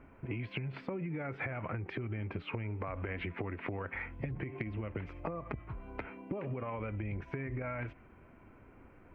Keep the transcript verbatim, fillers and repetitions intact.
the Eastern. So you guys have until then to swing by Banshee forty-four and pick these weapons up. But with all that being said, guys,